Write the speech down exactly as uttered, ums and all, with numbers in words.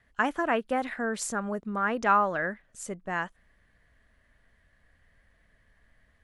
I thought I'd get her some with my dollar, said Beth.